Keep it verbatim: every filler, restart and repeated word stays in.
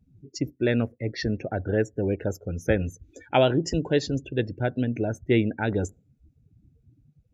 effective plan of action to address the workers' concerns. Our written questions to the department last year in August